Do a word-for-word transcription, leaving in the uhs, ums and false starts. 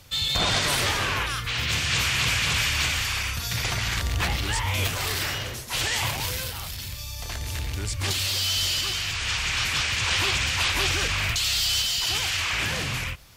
This could...